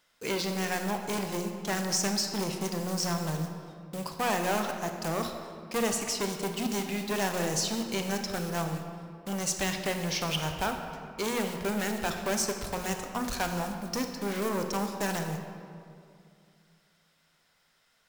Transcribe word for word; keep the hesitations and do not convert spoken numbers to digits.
est généralement élevé car nous sommes sous l'effet de nos hormones. On croit alors, à tort, que la sexualité du début de la relation est notre norme. On espère qu'elle ne changera pas et on peut même parfois se promettre entre amants de toujours autant faire l'amour.